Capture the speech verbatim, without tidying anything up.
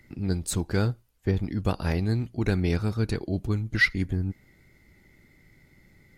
Zucker werden über einen oder mehrere der oben beschriebenen